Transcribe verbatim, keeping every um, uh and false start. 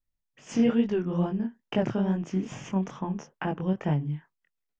six rue de Grosne, quatre-vingt-dix, cent trente à Bretagne